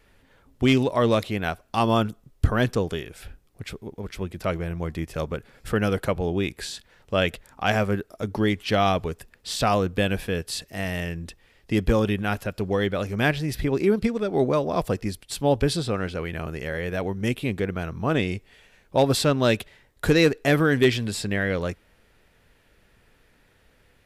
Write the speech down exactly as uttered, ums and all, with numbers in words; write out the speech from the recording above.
We are lucky enough. I'm on parental leave, which which we can talk about in more detail, but for another couple of weeks. Like, I have a, a great job with solid benefits and the ability not to have to worry about, like, imagine these people, even people that were well off, like these small business owners that we know in the area that were making a good amount of money, all of a sudden, like, could they have ever envisioned a scenario like